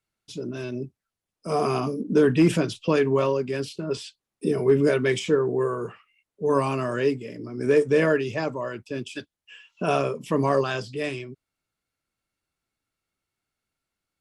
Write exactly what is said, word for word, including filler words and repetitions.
and then uh, their defense played well against us. You know, we've got to make sure we're we're on our A game. I mean, they they already have our attention uh, from our last game.